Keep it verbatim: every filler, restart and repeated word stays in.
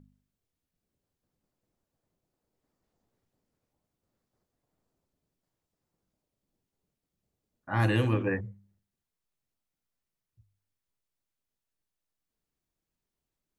Caramba, velho.